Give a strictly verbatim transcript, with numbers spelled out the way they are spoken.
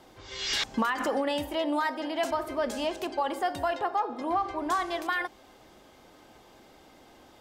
मार्च उन्नीस रे नुआ दिल्ली रे बसिबो जीएसटी परिषद बैठक गृह पुनः निर्माण